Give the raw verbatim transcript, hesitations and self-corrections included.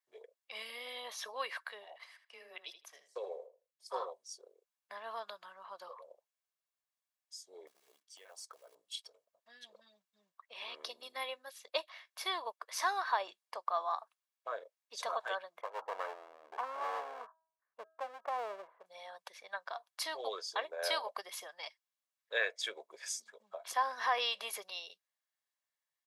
えー、すごい普及、普及率。そう、そうなんですよね。なるほど、なるほど。すごい、ね、行きやすくなりましたね。うんうんうん。えー、うん、気になります。え、中国、上海とかは行ったことあるんですか？はい、行ったことないんですね。ああ、行ってみたいですね。私なんか中国、ね、あれ中国ですよね。ええ、中国です。はい、上海ディズニー